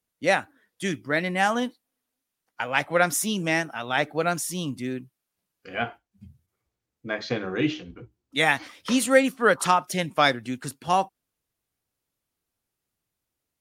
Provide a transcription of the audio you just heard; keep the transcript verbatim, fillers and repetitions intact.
Yeah, dude, Brendan Allen, I like what I'm seeing, man. I like what I'm seeing, dude. Yeah. Next generation. Yeah, he's ready for a top ten fighter, dude, because Paul